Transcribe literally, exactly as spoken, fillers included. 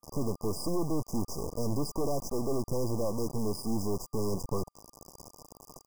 for the foreseeable future. And Discord actually really cares about making this user experience work